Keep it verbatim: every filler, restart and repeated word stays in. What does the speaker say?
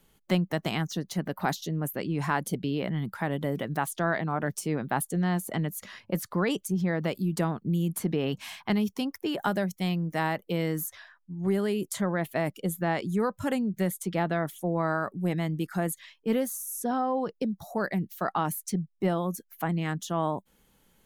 think that the answer to the question was that you had to be an accredited investor in order to invest in this. And it's it's great to hear that you don't need to be. And I think the other thing that is really terrific is that you're putting this together for women because it is so important for us to build financial